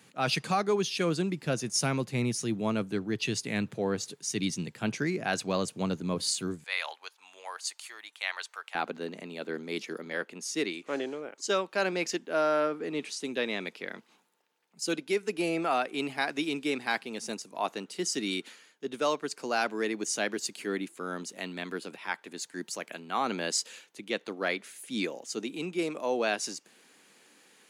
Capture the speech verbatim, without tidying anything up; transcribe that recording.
Uh, Chicago was chosen because it's simultaneously one of the richest and poorest cities in the country, as well as one of the most surveilled, with more security cameras per capita than any other major American city. I didn't know that. So kind of makes it uh, an interesting dynamic here. So to give the game, uh, in ha- the in-game hacking a sense of authenticity, the developers collaborated with cybersecurity firms and members of hacktivist groups like Anonymous to get the right feel. So the in-game O S is